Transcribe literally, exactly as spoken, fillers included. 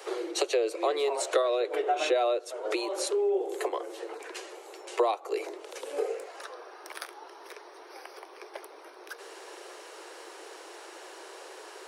such as onions, garlic, shallots, beets, come on, broccoli.